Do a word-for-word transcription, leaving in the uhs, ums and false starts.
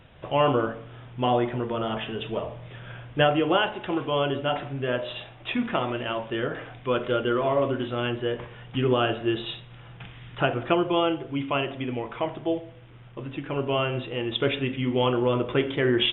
armor Molle cummerbund option as well. Now the elastic cummerbund is not something that's too common out there, but uh, there are other designs that utilize this type of cummerbund. We find it to be the more comfortable of the two cummerbunds, and especially if you want to run the plate carrier